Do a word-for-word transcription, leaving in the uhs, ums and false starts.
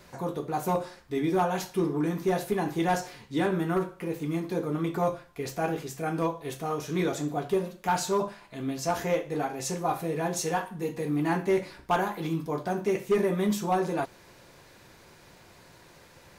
a corto plazo debido a las turbulencias financieras y al menor crecimiento económico que está registrando Estados Unidos. En cualquier caso, el mensaje de la Reserva Federal será determinante para el importante cierre mensual de la